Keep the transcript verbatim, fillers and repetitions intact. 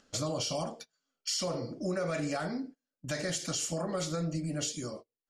de la sort són una variant d'aquestes formes d'endevinació.